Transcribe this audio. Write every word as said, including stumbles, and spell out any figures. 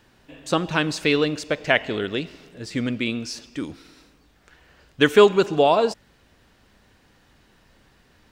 sometimes failing spectacularly, as human beings do. They're filled with laws